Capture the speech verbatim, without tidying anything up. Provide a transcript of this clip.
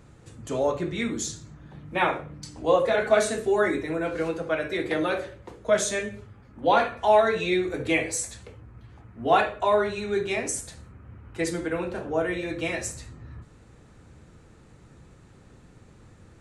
Dog abuse. Now, well, I've got a question for you. Tengo una pregunta para ti. Okay, look. Question. What are you against? What are you against? ¿Qué es mi pregunta? What are you against?